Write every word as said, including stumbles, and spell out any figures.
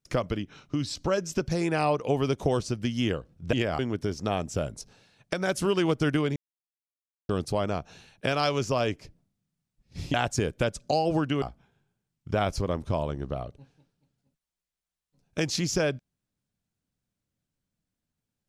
company who spreads the pain out over the course of the year. That's yeah, with this nonsense. And that's really what they're doing here. Why not? And I was like, that's it. That's all we're doing. That's what I'm calling about. And she said,